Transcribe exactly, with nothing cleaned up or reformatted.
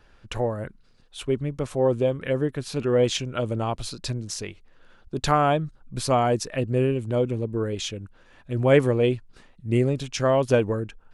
torrent, sweeping before them every consideration of an opposite tendency. The time, besides, admitted of no deliberation, and Waverley, kneeling to Charles Edward,